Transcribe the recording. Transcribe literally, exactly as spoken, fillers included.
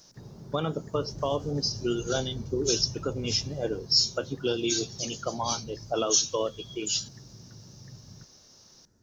One of the first problems you'll run into is recognition errors, particularly with any command that allows raw dictation.